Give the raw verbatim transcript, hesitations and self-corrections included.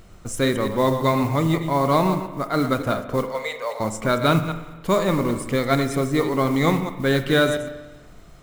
قصه را با گام‌های آرام و البته پر امید آغاز کردن تا امروز که غنیسازی اورانیوم به یکی از